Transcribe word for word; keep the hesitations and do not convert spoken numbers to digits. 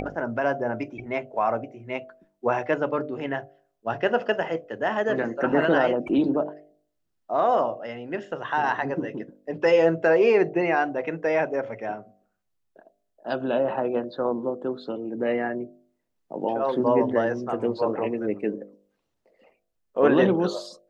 مثلا بلد انا بيتي هناك وعربيتي هناك، وهكذا برضو هنا، وهكذا في كذا حته. ده هدف ده انت الصراحه اللي داخل انا عايز. على تقيل بقى. اه يعني نفسي احقق حاجه زي كده. انت ايه انت ايه الدنيا عندك؟ انت ايه اهدافك يا عم؟ ان قبل اي حاجة ان شاء الله توصل لده يعني. ابقى شاء مبسوط الله جدا والله، ان انت يسمع من توصل بوك لحاجة زي ربنا. كده. قول لي والله انت بقى. بص،